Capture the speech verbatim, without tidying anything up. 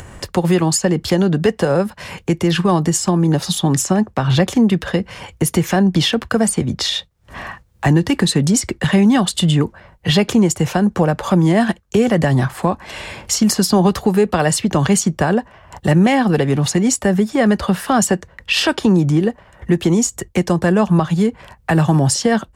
pour violoncelle et piano de Beethoven était joué en décembre mille neuf cent soixante-cinq par Jacqueline Dupré et Stéphane Bishop-Kovacevic. À noter que ce disque réunit en studio Jacqueline et Stéphane pour la première et la dernière fois. S'ils se sont retrouvés par la suite en récital, la mère de la violoncelliste a veillé à mettre fin à cette shocking idylle, le pianiste étant alors marié à la romancière